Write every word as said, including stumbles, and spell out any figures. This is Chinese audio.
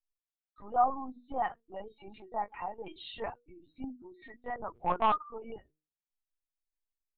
主要路线为行驶在台北市与新竹市间的国道客运。